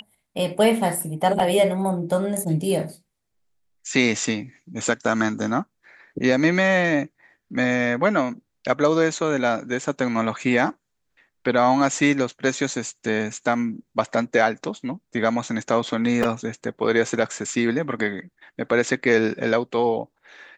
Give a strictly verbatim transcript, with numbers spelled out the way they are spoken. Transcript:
eh, puede facilitar la vida en un montón de sentidos. Sí, sí, exactamente, ¿no? Y a mí me, me, bueno, aplaudo eso de la, de esa tecnología, pero aún así los precios este, están bastante altos, ¿no? Digamos en Estados Unidos este, podría ser accesible porque me parece que el, el auto